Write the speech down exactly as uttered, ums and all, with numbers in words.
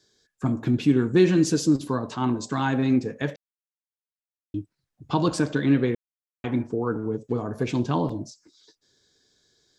from computer vision systems for autonomous driving to F D A, public sector innovators driving forward with, with artificial intelligence.